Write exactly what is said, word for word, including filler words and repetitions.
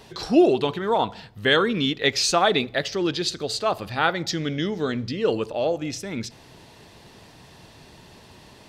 Cool, don't get me wrong. Very neat, exciting, extra logistical stuff of having to maneuver and deal with all these things.